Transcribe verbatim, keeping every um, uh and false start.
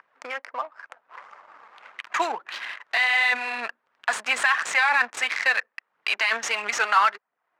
nie gemacht? Puh, ähm, also die sechs Jahre haben sicher in dem Sinn wie so eine Art